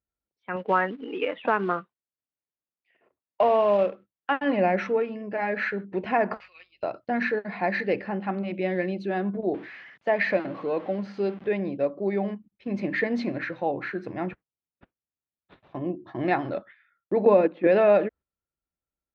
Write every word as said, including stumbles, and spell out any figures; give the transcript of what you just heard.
相关也算吗？呃，按理来说应该是不太可以的，但是还是得看他们那边人力资源部在审核公司对你的雇佣聘请申请的时候是怎么样去衡衡量的。如果觉得